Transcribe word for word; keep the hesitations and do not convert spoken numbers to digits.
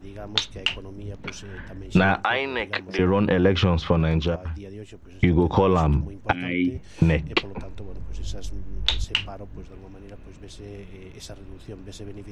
Digamos que a economía pues tamén na I N E C dey run elections for Nigeria. You go call am I N E C. Por lo tanto, bueno, pues esas ese paro pues de alguna manera pues vese esa reducción, vese beneficio